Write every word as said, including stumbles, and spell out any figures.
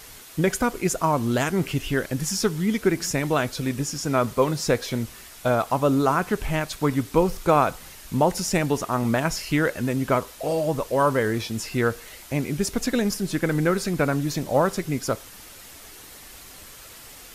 Next up is our Latin kit here, and this is a really good example actually. This is in our bonus section uh, of a larger patch where you both got multi-samples en masse here, and then you got all the aura variations here. And in this particular instance, you're going to be noticing that I'm using aura techniques of